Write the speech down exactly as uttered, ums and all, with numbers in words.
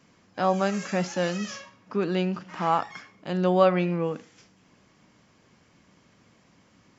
Almond Crescent Goodlink Park and Lower Ring Road